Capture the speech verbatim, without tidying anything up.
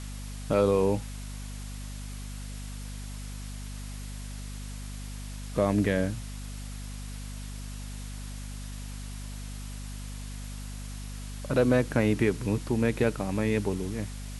Hello. काम क्या है? अरे मैं कहीं पे भी हूँ, तुम्हें क्या काम है ये बोलोगे?